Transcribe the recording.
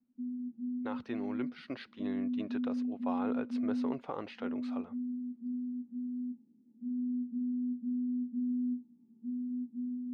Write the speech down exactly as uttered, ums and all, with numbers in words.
Nach den Olympischen Spielen diente das Oval als Messe- und Veranstaltungshalle.